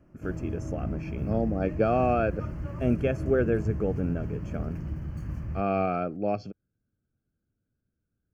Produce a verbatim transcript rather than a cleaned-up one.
Fertitta slot machine. Oh my god. And guess where there's a golden nugget, Sean? Uh, Las Vegas.